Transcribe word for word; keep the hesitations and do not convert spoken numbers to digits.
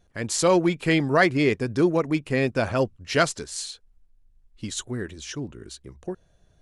And so we came right here to do what we can to help justice." He squared his shoulders important.